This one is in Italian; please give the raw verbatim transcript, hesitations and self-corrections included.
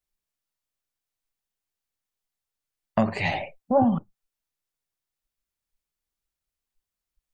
Ok. Oh,